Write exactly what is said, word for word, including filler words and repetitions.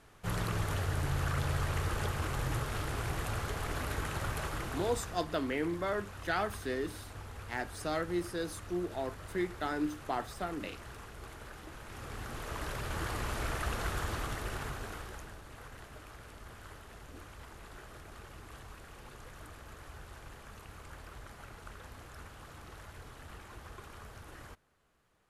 Most of the member churches have services two or three times per Sunday.